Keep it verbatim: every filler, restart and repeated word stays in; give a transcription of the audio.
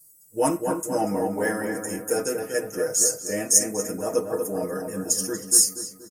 One performer wearing a feathered headdress dancing with another performer in the streets.